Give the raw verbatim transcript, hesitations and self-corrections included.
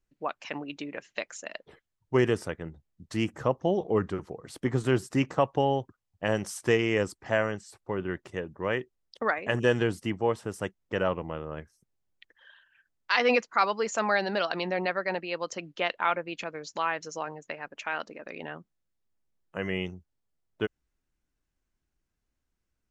what can we do to fix it? Wait a second. Decouple or divorce? Because there's decouple and stay as parents for their kid, right? Right. And then there's divorce that's like, get out of my life. I think it's probably somewhere in the middle. I mean, they're never going to be able to get out of each other's lives as long as they have a child together, you know? I mean,